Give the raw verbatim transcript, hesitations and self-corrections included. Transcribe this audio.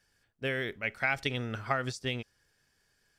They're by crafting and harvesting